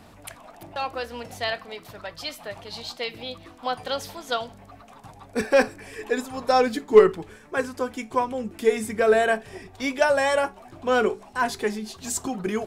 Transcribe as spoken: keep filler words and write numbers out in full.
Então, uma coisa muito séria comigo foi Batista, que a gente teve uma transfusão. Eles mudaram de corpo. Mas eu tô aqui com a Moncase, galera. E galera, mano, acho que a gente descobriu